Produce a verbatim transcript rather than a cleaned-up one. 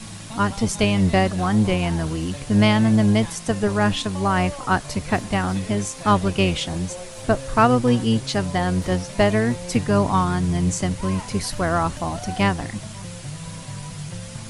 ought to stay in bed one day in the week. The man in the midst of the rush of life ought to cut down his obligations, but probably each of them does better to go on than simply to swear off altogether.